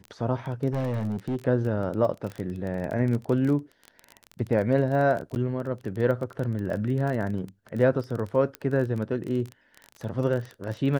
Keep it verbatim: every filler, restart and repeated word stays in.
بصراحة كده يعني في كذا لقطة في الأنمي كله بتعملها كل مرة بتبهرك أكتر من اللي قبليها، يعني ليها تصرفات كده زي ما تقول إيه، تصرفات غش... غشيمة